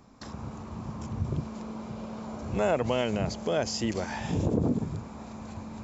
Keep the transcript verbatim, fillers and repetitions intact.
нормально спасибо.